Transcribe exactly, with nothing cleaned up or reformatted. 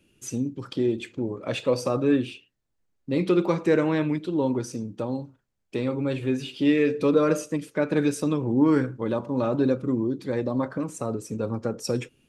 sim, porque, tipo, as calçadas, nem todo quarteirão é muito longo, assim, então tem algumas vezes que toda hora você tem que ficar atravessando rua, olhar para um lado, olhar para o outro, aí dá uma cansada, assim, dá vontade só de